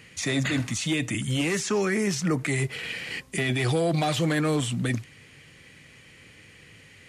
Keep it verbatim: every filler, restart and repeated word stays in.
seis veintisiete, y eso es lo que eh, dejó más o menos veinte